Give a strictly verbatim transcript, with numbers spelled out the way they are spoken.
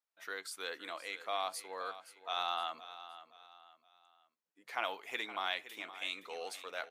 metrics that, you know, A C O S or um, kind of hitting my campaign goals for that